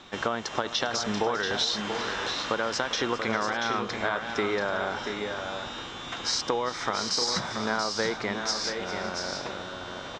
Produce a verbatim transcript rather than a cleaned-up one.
Going to play chess and borders, but I was actually looking around at the uh, storefronts, now vacant. Uh,